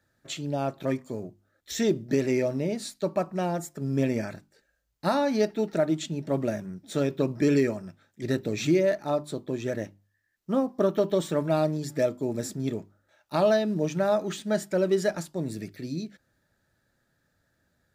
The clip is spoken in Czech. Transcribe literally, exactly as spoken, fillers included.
začíná trojkou. tři biliony sto patnáct miliard. A je tu tradiční problém, co je to bilion, kde to žije a co to žere. No, proto to srovnání s délkou vesmíru. Ale možná už jsme z televize aspoň zvyklí,